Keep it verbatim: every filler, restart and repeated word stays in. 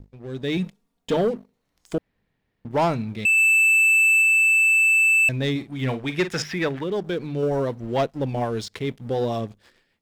where they don't run game. And they, you know, we get to see a little bit more of what Lamar is capable of